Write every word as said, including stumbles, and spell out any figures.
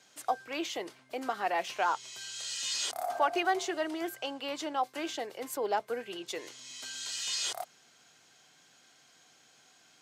operation in Maharashtra. forty-one sugar mills engage in operation in Solapur region.